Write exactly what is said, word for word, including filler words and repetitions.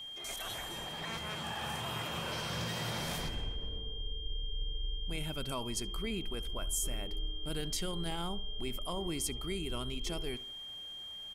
We haven't always agreed with what's said, but until now, we've always agreed on each other.